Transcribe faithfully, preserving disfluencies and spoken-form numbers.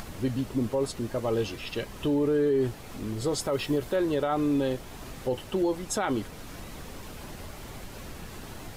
wybitnym polskim kawalerzyście, który został śmiertelnie ranny pod Tułowicami.